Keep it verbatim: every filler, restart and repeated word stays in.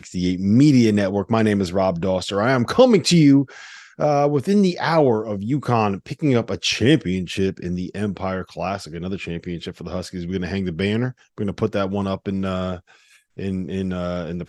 sixty-eight Media Network. My name is Rob Doster. I am coming to you uh, within the hour of UConn picking up a championship in the Empire Classic, another championship for the Huskies. We're going to hang the banner. We're going to put that one up in uh, in in uh, in the